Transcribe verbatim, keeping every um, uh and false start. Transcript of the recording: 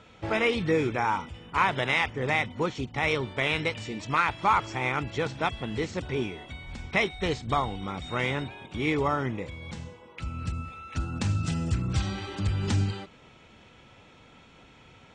Bippity-doo-dah. I've been after that bushy-tailed bandit since my foxhound just up and disappeared. Take this bone, my friend. You earned it.